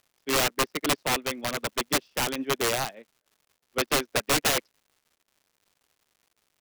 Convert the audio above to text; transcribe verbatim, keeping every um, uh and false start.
we are basically solving one of the biggest challenges with A I, which is the data